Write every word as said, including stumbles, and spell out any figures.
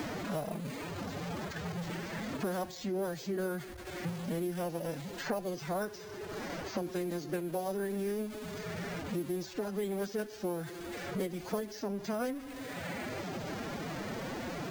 Um, perhaps you are here and you have a troubled heart. Something has been bothering you. You've been struggling with it for maybe quite some time.